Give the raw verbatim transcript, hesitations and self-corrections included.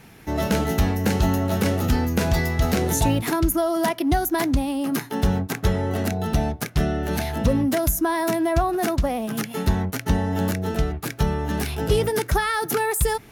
The street hums low like it knows my name. Windows smile in their own little way. Even the clouds were a silver